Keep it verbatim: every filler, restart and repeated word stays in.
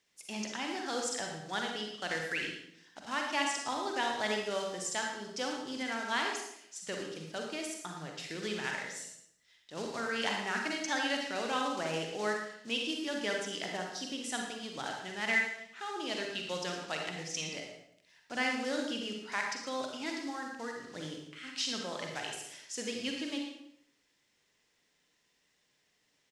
And I'm the host of Wanna Be Clutter-Free, a podcast all about letting go of the stuff we don't need in our lives so that we can focus on what truly matters. Don't worry, I'm not going to tell you to throw it all away or make you feel guilty about keeping something you love, no matter how many other people don't quite understand it. But I will give you practical and, more importantly, actionable advice so that you can make